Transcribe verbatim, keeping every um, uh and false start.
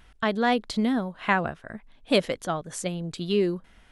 I'd like to know, however, if it's all the same to you,